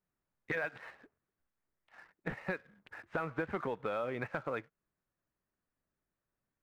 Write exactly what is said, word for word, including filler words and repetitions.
Yeah, that sounds difficult though, you know, like